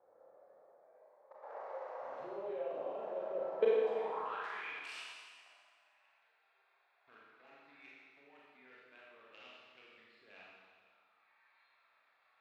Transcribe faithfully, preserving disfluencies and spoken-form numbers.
twenty-fourth year member of the Husker coaching staff.